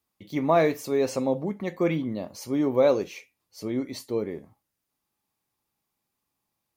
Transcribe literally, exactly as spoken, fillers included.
які мають своє самобутнє коріння, свою велич, свою історію.